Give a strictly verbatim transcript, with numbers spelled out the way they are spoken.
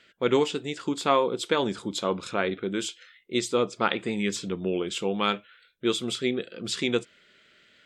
waardoor ze het, niet goed zou, het spel niet goed zou begrijpen. Dus is dat, maar ik denk niet dat ze de mol is hoor, maar wil ze misschien, misschien dat